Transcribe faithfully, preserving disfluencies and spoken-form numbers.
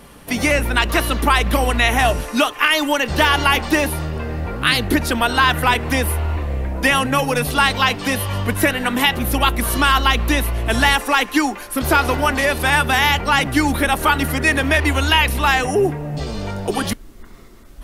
For years, and I guess I'm probably going to hell. Look, I ain't wanna die like this. I ain't picture my life like this. They don't know what it's like like this. Pretending I'm happy so I can smile like this and laugh like you. Sometimes I wonder if I ever act like you. Could I finally fit in and maybe relax like, ooh? Or would you